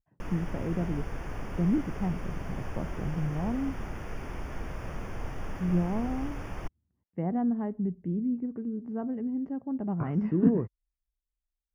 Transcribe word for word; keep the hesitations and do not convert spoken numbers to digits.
Michael W. Der nie bekannt ist, kann ich vorstellen. Den Morgen, ja, wäre dann halt mit Baby gesammelt im Hintergrund, aber rein. Ach so.